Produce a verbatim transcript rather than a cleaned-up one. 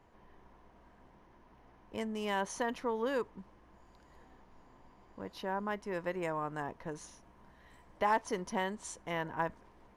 in the uh, central loop, which uh, I might do a video on that because that's intense, and I've